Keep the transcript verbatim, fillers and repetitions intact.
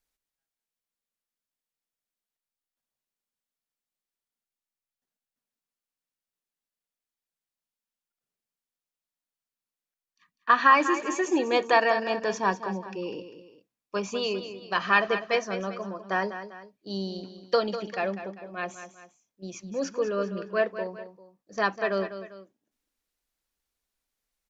Ajá, esa es, esa es mi meta realmente, o sea, como que, pues sí, bajar de peso, ¿no? Como tal, y tonificar un poco más mis músculos, mi cuerpo, o sea, pero